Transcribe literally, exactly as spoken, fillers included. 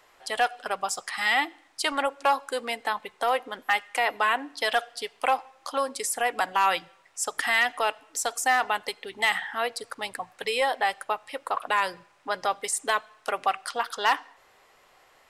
จริกระบสุขาเจ้ามนุษย์โปรคือเมนตังปิโต้มันไอแก่บ้านจริกจีโปรคลุนจีสไลบันลอยสุขากอดศึกษาบันติดตุยน่ะให้จุกเมนของเปรี้ยได้กว่าเพียบกอดดาวบนตัวปิสดับประวัติคลักละ